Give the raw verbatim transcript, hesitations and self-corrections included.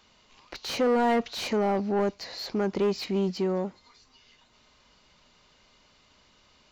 Пчела и пчеловод смотреть видео.